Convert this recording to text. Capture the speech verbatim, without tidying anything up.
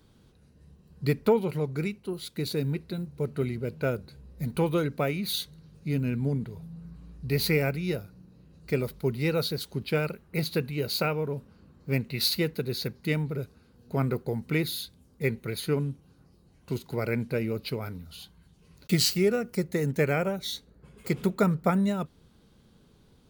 de todos los gritos que se emiten por tu libertad en todo el país y en el mundo. Desearía que los pudieras escuchar este día sábado, veintisiete de septiembre, cuando cumplís en prisión tus cuarenta y ocho años. Quisiera que te enteraras que tu campaña